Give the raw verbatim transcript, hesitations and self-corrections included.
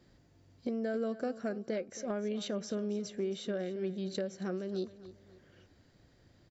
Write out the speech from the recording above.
In the local context, orange also means racial and religious harmony.